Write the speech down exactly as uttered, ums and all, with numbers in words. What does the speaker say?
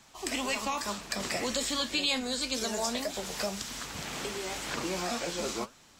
I'm gonna wake up come, come, come. with the Filipino music in the morning. Yeah.